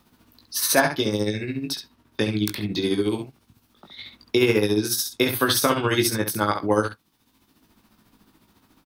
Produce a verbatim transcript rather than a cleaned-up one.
Second thing you can do is, if for some reason it's not working,